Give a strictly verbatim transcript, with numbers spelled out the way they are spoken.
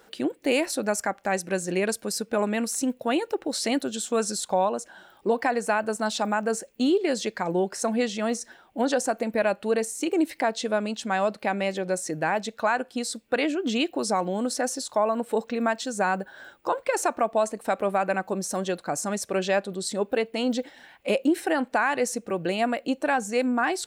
que um terço das capitais brasileiras possui pelo menos cinquenta por cento de suas escolas localizadas nas chamadas ilhas de calor, que são regiões onde essa temperatura é significativamente maior do que a média da cidade. Claro que isso prejudica os alunos se essa escola não for climatizada. Como que essa proposta que foi aprovada na Comissão de Educação, esse projeto do senhor, pretende é, enfrentar esse problema e trazer mais